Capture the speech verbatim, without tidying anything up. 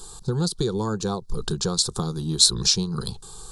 There must be a large output to justify the use of machinery.